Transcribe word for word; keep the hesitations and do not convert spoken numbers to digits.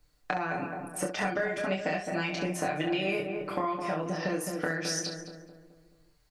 um, September twenty-fifth, nineteen seventy, Coral killed his first